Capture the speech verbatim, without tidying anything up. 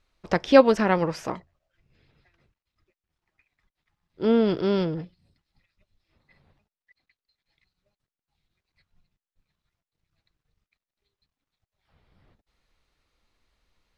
다 키워본 사람으로서. 음, 음,